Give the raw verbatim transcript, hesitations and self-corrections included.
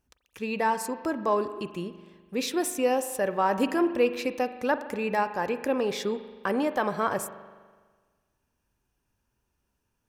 क्रीडा super bowl इति विश्वस्य सर्वाधिकं प्रेक्षित क्लब् क्रीडा कार्यक्रमेषु अन्यतमः अस्ति।